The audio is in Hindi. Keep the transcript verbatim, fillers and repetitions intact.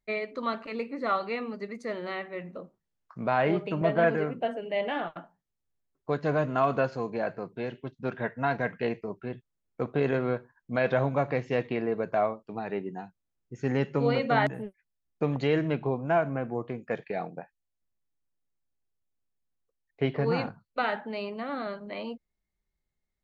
ए, तुम अकेले क्यों जाओगे, मुझे भी चलना है फिर तो। भाई बोटिंग तुम करना अगर मुझे भी पसंद है ना। कुछ अगर नौ दस हो गया तो फिर कुछ दुर्घटना घट गई तो फिर तो फिर मैं रहूंगा कैसे अकेले, बताओ तुम्हारे बिना। इसलिए तुम कोई तुम बात नहीं। तुम जेल में घूमना और मैं बोटिंग करके आऊंगा। ठीक है ना? कोई बात नहीं ना। नहीं।